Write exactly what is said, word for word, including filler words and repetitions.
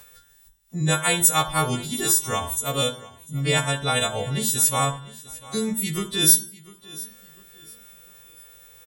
eine eins A Parodie des Drafts, aber mehr halt leider auch nicht. Es war, irgendwie wirkte es